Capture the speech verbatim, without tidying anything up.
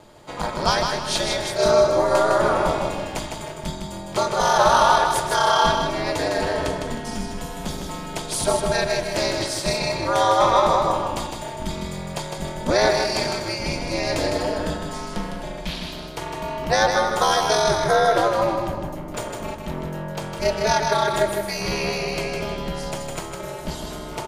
I'd like to change the world, but my heart's not in it. So many things seem wrong. Where do you begin it? Never mind the hurdle. Get back on your feet.